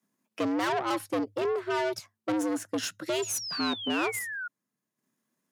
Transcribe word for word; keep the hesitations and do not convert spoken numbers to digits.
genau auf den Inhalt unseres Gesprächspartners